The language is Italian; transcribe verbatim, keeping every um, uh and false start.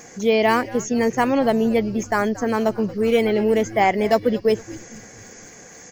Gera, che si innalzavano da miglia di distanza andando a confluire nelle mura esterne, e dopo di queste